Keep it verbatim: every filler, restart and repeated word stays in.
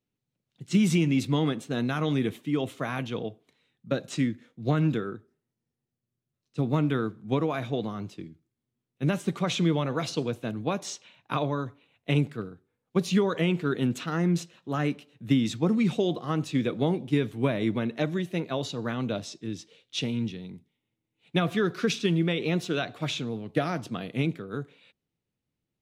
It's easy in these moments then not only to feel fragile, but to wonder, to wonder, what do I hold on to? And that's the question we want to wrestle with then. What's our anchor? What's your anchor in times like these? What do we hold on to that won't give way when everything else around us is changing? Now, if you're a Christian, you may answer that question, well, God's my anchor.